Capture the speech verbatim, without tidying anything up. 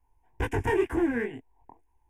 Patatarikuri!